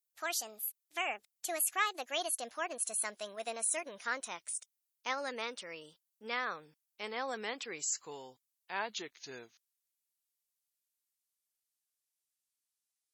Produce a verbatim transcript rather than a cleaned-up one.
Portions. Verb. To ascribe the greatest importance to something within a certain context. Elementary. Noun. An elementary school. Adjective.